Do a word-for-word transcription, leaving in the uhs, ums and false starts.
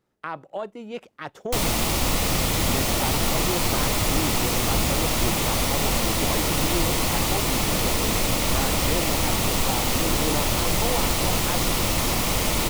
ابعاد یک اتم نسبت‌های برقی، نسبت‌های قدرت‌ها و خوبی‌هایی که توی یک اتم وجود داره، در ذهن هست و فرهنگ اونا انواع و اقسام هست.